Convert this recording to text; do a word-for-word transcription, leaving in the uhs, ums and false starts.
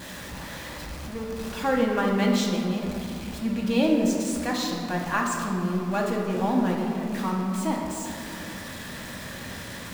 Pardon my mentioning it. You began this discussion by asking me whether the Almighty had common sense.